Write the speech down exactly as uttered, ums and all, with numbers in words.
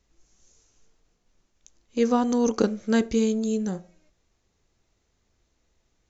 иван ургант на пианино